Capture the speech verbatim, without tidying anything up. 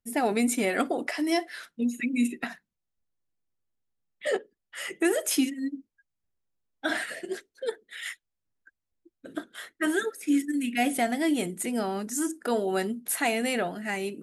在我面前，然后我看见我心里想，可是其实，可是其实你刚才讲那个眼镜哦，就是跟我们猜的内容还